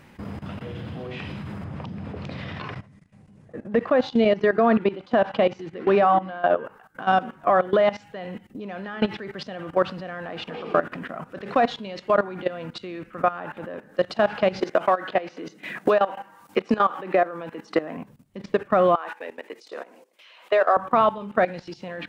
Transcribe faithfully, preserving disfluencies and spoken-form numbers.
The question is, there are going to be the tough cases that we all know um, are less than, you know, ninety-three percent of abortions in our nation are for birth control. But the question is, what are we doing to provide for the, the tough cases, the hard cases? Well, it's not the government that's doing it. It's the pro-life movement that's doing it. There are problem pregnancy centers